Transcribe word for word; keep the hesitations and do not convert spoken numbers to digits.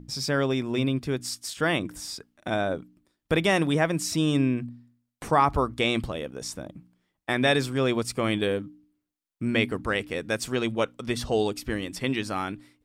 necessarily leaning to its strengths. Uh, but again, we haven't seen proper gameplay of this thing. And that is really what's going to make or break it. That's really what this whole experience hinges on,